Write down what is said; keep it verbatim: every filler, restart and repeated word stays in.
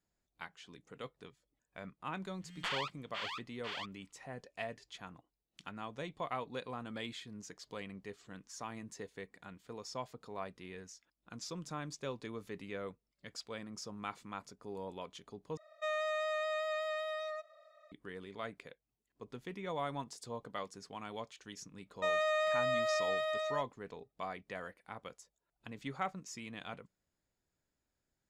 actually productive. Um, I'm going to be talking about a video on the TED Ed channel. And now they put out little animations explaining different scientific and philosophical ideas, and sometimes they'll do a video explaining some mathematical or logical puzzle. I really like it. But the video I want to talk about is one I watched recently called Can You Solve the Frog Riddle by Derek Abbott. And if you haven't seen it, I'd